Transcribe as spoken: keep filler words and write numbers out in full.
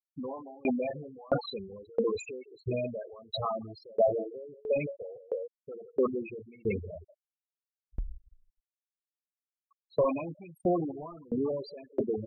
Normal, we met him once and was able to shake his hand at one time. He said, I was very thankful for the privilege of meeting him. So in nineteen forty-one, the U S entered the